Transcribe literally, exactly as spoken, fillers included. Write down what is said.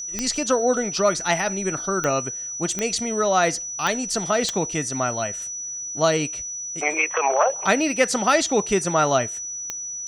these kids are ordering drugs I haven't even heard of, which makes me realize I need some high school kids in my life. Like, you need some what? I need to get some high school kids in my life.